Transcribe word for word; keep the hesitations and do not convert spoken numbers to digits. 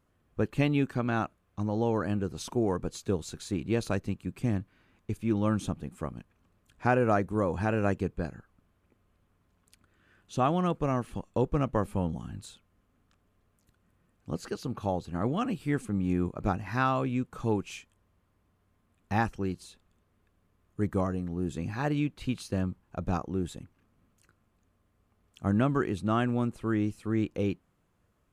But can you come out on the lower end of the score but still succeed? Yes, I think you can if you learn something from it. How did I grow? How did I get better? So I want to open our open up our phone lines. Let's get some calls in here. I want to hear from you about how you coach athletes regarding losing. How do you teach them about losing? Our number is nine one three, three eight